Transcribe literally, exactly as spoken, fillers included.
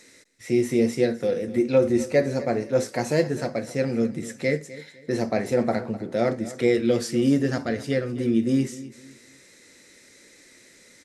Sí, sí, es cierto. eh, di- Los disquetes desaparecieron, los cassettes desaparecieron, los disquetes desaparecieron para computador, disquetes, los C Ds desaparecieron, D V Ds.